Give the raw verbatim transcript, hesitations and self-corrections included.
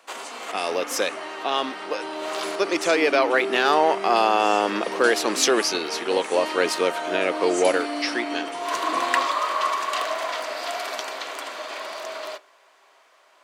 uh, let's say. Um, let, let me tell you about right now, um, Aquarius Home Services, your local authorized dealer for Connecticut water treatment.